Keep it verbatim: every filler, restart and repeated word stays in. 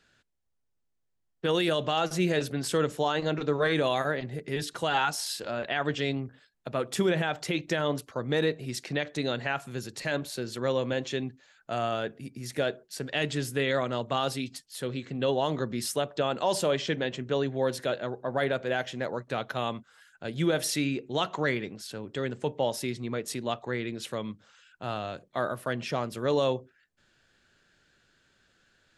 Billy Albazi has been sort of flying under the radar in his class, uh, averaging about two and a half takedowns per minute. He's connecting on half of his attempts, as Zerillo mentioned. Uh, he's got some edges there on Albazi, t- so he can no longer be slept on. Also, I should mention, Billy Ward's got a, a write-up at action network dot com, uh, U F C luck ratings. So during the football season, you might see luck ratings from uh, our, our friend Sean Zerillo.